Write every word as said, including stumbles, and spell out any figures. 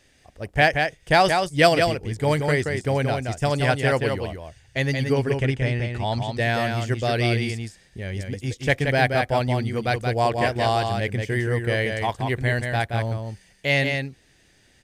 Like Pat, Pat Cal's, Cal's yelling, yelling at people. He's going, he's going crazy. crazy. He's going nuts. He's telling you how terrible you are. And then you go over to Kenny Payne and he calms you down. He's your buddy. And he's, you know, he's, he's, he's checking back up on you. And you go back to the Wildcat Lodge and making sure you're okay and talking to your parents back home. And